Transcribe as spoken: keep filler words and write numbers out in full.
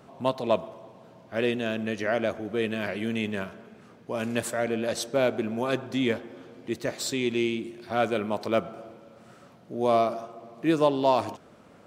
مطلب علينا أن نجعله بين أعيننا، وأن نفعل الأسباب المؤدية لتحصيل هذا المطلب. ورضا الله